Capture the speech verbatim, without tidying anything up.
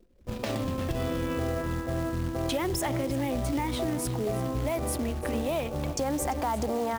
GEMS Academia International School. Let's meet create. GEMS Academia